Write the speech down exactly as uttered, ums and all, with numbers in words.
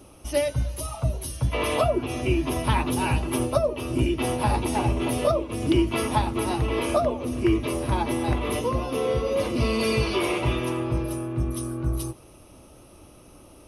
Sit. Oh, hee ha ha. Oh, hee ha ha. Oh, hee ha ha. Oh, hee ha ha. Oh, hee.